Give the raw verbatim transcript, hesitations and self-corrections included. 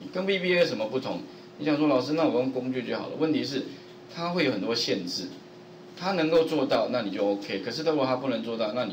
跟 V B A 有什么不同？你想说老师，那我用工具就好了？问题是它会有很多限制，它能够做到，那你就 OK。可是如果它不能做到，那你